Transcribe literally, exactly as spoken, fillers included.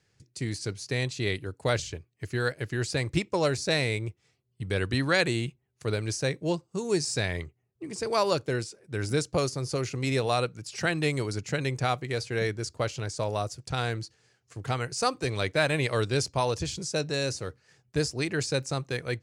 to substantiate your question. If you're if you're saying people are saying, you better be ready for them to say, well, who is saying? You can say, well, look, there's there's this post on social media, a lot of it's trending. It was a trending topic yesterday. This question I saw lots of times from commenters, something like that. Any or this politician said this, or this leader said something. Like,